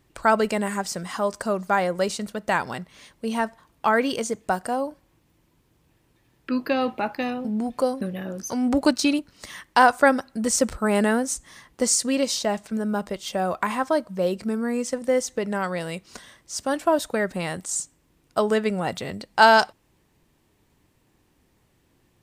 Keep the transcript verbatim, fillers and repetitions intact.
Probably going to have some health code violations with that one. We have Artie. Is it Bucko? Bucco, Bucko? Bucco. Who knows? Um, Bucconcini. Uh, from The Sopranos. The Swedish Chef from The Muppet Show. I have like vague memories of this, but not really. SpongeBob SquarePants. A living legend. Uh,